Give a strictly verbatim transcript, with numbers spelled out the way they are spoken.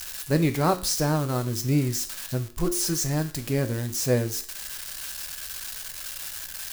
Then he drops down on his knees and puts his hand together and says,